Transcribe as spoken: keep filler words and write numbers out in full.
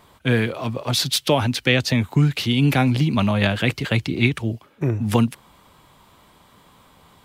Øh, og, og så står han tilbage og tænker, Gud, kan I ikke engang lide mig, når jeg er rigtig, rigtig ædru? Mm. Hvor,